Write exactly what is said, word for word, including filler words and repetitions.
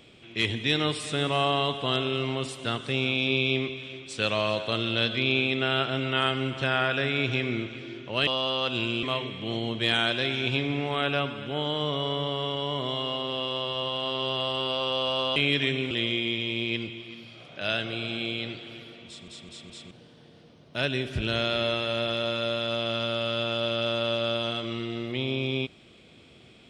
اهدنا الصراط المستقيم صراط الذين أنعمت عليهم غير المغضوب عليهم ولا الضالين آمين. ألف لام